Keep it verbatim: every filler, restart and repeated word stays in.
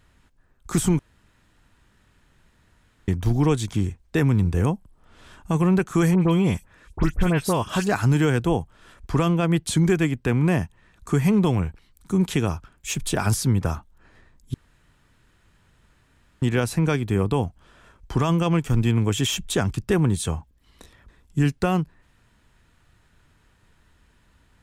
그 순간 누그러지기 때문인데요. 아, 그런데 그 행동이 불편해서 하지 않으려 해도 불안감이 증대되기 때문에 그 행동을 끊기가 쉽지 않습니다. 일이라 생각이 되어도 불안감을 견디는 것이 쉽지 않기 때문이죠. 일단